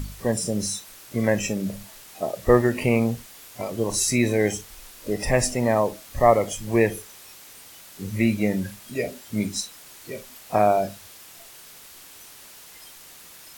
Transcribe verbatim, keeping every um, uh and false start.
For instance, you mentioned uh, Burger King, uh, Little Caesars. They're testing out products with vegan yeah. meats. Yeah. Uh,